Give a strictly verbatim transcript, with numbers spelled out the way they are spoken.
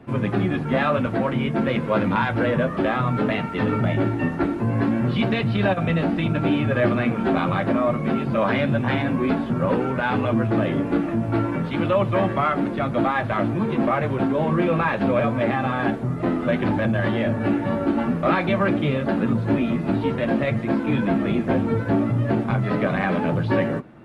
Was the cutest gal in the forty-eight states, was them high-bred, up-down, fancy little man. She said she loved me, and it seemed to me that everything was about like it ought to be. So hand in hand, we strolled down Lover's Lane. She was oh so far from a chunk of ice. Our smooching party was going real nice, so help me, Hannah, they could have been there yet. But I give her a kiss, a little squeeze, and she said, Tex, excuse me, please, but I'm just gonna have another cigarette.